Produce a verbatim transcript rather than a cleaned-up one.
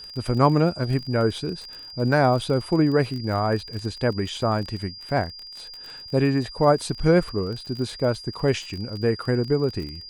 The phenomena of hypnosis are now so fully recognized as established scientific facts that it is quite superfluous to discuss the question of their credibility.